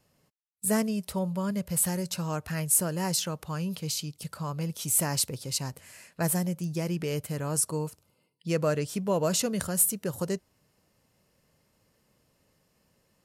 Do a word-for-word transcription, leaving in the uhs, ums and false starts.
زنی تنبان پسر چهار پنج ساله اش را پایین کشید که کامل کیسه اش بکشد و زن دیگری به اعتراض گفت یه بارکی باباشو میخواستی به خودت